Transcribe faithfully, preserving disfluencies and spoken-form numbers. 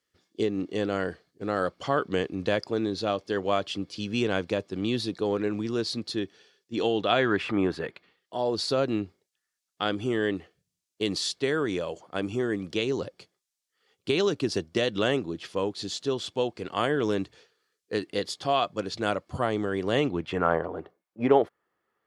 in in our in our apartment, and Declan is out there watching T V, and I've got the music going, and we listen to the old Irish music. All of a sudden, I'm hearing in stereo, I'm hearing Gaelic. Gaelic is a dead language, folks. It's still spoken in Ireland. It's taught, but it's not a primary language in Ireland. You don't